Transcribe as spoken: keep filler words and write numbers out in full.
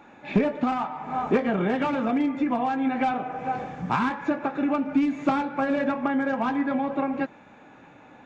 खेत था, एक रेगड़ जमीन थी भवानी नगर। आज से तकरीबन तीस साल पहले जब मैं मेरे वालिद मोहतरम के